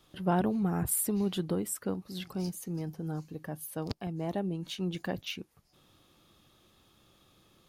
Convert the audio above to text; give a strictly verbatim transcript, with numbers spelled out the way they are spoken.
Reservar um máximo de dois campos de conhecimento na aplicação é meramente indicativo.